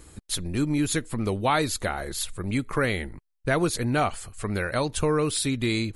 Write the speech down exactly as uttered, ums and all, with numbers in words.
Some new music from the Wise Guys from Ukraine. That was Enough from their El Toro C D,